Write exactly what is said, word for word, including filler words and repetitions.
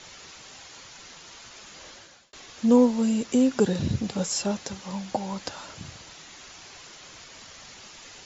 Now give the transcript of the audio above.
новые игры двадцатого года